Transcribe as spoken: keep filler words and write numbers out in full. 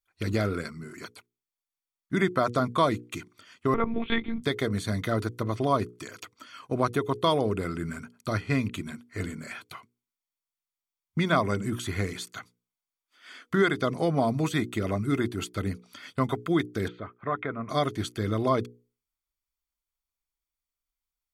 ja jälleenmyyjät. Ylipäätään kaikki, joille musiikin tekemiseen käytettävät laitteet ovat joko taloudellinen tai henkinen elinehto. Minä olen yksi heistä. Pyöritän omaa musiikkialan yritystäni, jonka puitteissa rakennan artisteille laitteita.